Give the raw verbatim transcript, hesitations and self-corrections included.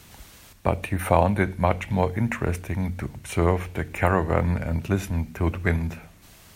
But he found it much more interesting to observe the caravan and listen to the wind.